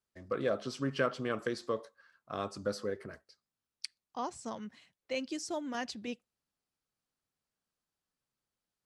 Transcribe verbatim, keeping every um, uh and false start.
But yeah, just reach out to me on Facebook. Uh, it's the best way to connect. Awesome. Thank you so much, Vic.